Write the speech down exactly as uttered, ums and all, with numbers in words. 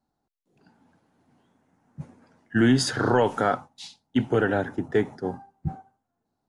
Luis Roca y por el Arq.